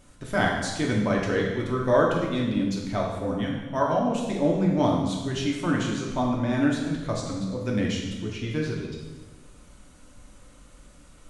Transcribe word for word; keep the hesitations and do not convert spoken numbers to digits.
The facts given by Drake with regard to the Indians of California are almost the only ones which he furnishes upon the manners and customs of the nations which he visited.